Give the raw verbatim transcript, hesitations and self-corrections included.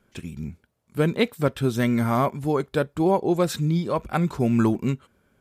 driden. Wenn ich wat zu sagen ha, wo ich dat Dor overs nie ob ankommen loten,